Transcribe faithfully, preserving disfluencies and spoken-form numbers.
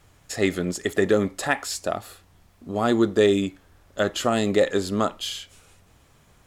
havens, if they don't tax stuff, why would they uh, try and get as much